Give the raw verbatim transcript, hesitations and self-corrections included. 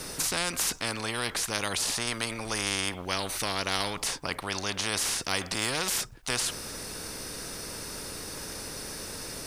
sense and lyrics that are seemingly well thought out, like religious ideas. This